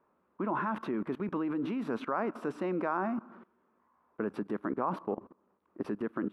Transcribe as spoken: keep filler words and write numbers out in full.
We don't have to because we believe in Jesus, right? It's the same guy, but it's a different gospel. It's a different